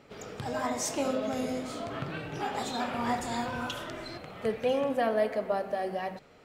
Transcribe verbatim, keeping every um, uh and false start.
A lot of skilled players. That's what I'm going to have to have. The things I like about the Agachi